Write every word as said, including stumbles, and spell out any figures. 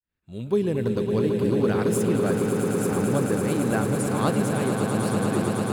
மும்பைல நடந்த கொலைக்கு ஒரு அரசியல்வாதி சம்பந்தமே இல்லாம சாதி சாயத்தை பூசினது